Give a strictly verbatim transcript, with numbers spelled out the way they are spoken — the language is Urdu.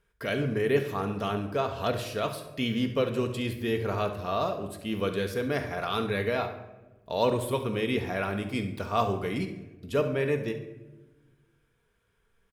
کل میرے خاندان کا ہر شخص ٹی وی پر جو چیز دیکھ رہا تھا اس کی وجہ سے میں حیران رہ گیا، اور اس وقت میری حیرانی کی انتہا ہو گئی جب میں نے دیکھ